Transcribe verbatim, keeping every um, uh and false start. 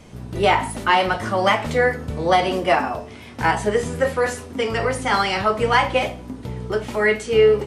Yes, I am a collector letting go. Uh, so this is the first thing that we're selling. I hope you like it. Look forward to